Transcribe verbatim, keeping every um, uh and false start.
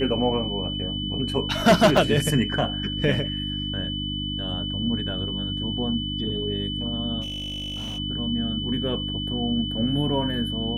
넘어간 것 같아요. 먼저 네. 했으니까. 네. 네. 자, 동물이다. 그러면 두 번째가 아, 그러면 우리가 보통 동물원에서